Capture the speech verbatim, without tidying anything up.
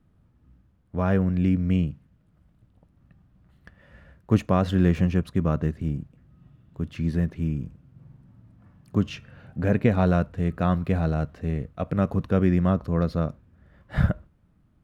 Y only می. کچھ پاس relation ships کی باتیں تھی, کچھ چیزیں تھیں, کچھ گھر کے حالات تھے, کام کے حالات تھے, اپنا خود کا بھی دماغ تھوڑا سا